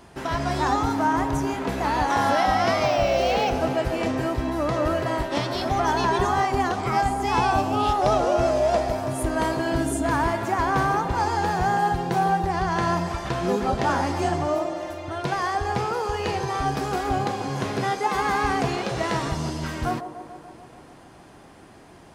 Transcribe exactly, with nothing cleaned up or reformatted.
Tanpa cinta, begitu pula apa yang berlaku, selalu saja menggoda. Ku memanggilmu melalui lagu nada indah.